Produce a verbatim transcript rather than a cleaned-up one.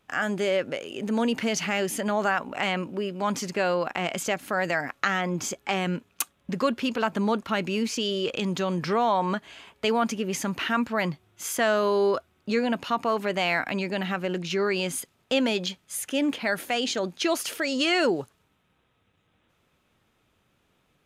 and the the Money Pit House and all that, um, we wanted to go a step further. And um, the good people at the Mud Pie Beauty in Dundrum, they want to give you some pampering. So you're going to pop over there and you're going to have a luxurious image skincare facial just for you.